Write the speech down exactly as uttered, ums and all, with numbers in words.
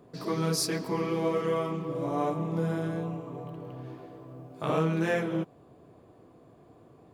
Secula seculorum. Amen. Alleluia.